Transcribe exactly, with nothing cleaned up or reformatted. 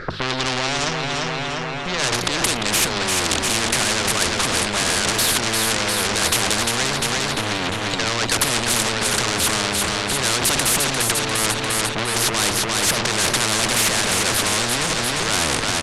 For a little while, yeah, we did initially, you were kind of like putting labs for that category. You know, I definitely know where they're coming from. You know, it's like a foot in the door with like something that kind of like a shadow that follows you. Right, right.